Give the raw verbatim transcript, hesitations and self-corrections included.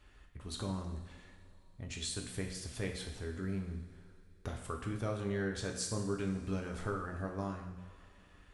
It was gone, and she stood face to face with her dream that for two thousand years had slumbered in the blood of her and her line.